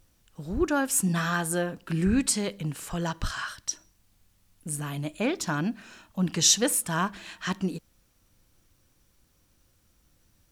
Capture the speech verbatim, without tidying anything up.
Rudolfs Nase glühte in voller Pracht. Seine Eltern und Geschwister hatten